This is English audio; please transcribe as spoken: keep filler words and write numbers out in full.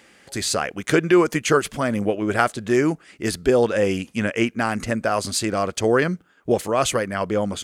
Multi-site. We couldn't do it through church planning. What we would have to do is build a, you know, eight, nine, ten thousand seat auditorium. Well, for us right now, it'd be almost